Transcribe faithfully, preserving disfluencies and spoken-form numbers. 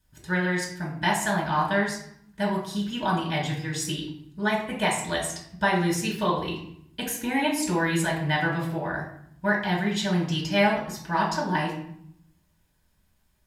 Thrillers from best-selling authors that will keep you on the edge of your seat, like The Guest List by Lucy Foley. Experience stories like never before, where every chilling detail is brought to life